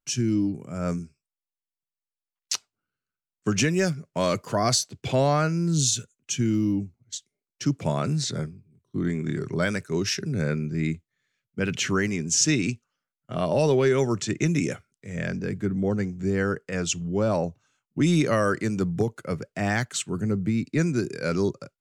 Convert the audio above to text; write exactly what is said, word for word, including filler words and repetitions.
to um, Virginia, uh, across the ponds to two ponds, uh, including the Atlantic Ocean and the Mediterranean Sea, uh, all the way over to India. And uh, good morning there as well. We are in the book of Acts. We're going to be in the uh,